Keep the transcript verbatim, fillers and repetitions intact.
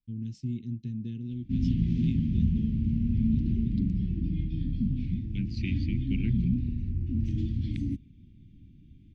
aún así entenderlo y pasar por ahí viendo el capítulo. Bueno, sí, sí, correcto.